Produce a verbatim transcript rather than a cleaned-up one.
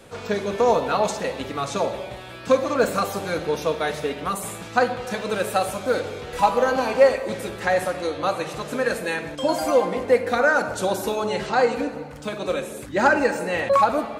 ということを直していきましょう。ということで早速ご紹介していきます。はい、ということで早速かぶらないで打つ対策、まずひとつめですね。トスを見てから助走に入るということです。やはりですね、かぶっ